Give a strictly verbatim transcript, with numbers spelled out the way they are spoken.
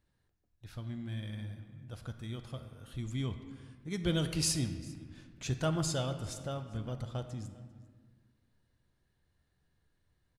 לפעמים דווקא תהיות חיוביות. נגיד בנרקיסים, כשתמה שערת הסתיו בבת אחת